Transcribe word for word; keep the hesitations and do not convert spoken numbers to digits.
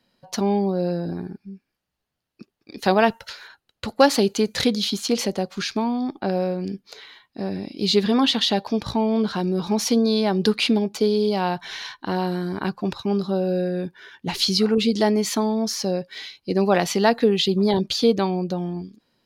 Tant, heu, enfin voilà, p pourquoi ça a été très difficile cet accouchement, hem, heu et j'ai vraiment cherché à comprendre, à me renseigner, à me documenter, à à à comprendre, heu, la physiologie de la naissance, heu et donc voilà, c'est là que j'ai mis un pied dans dans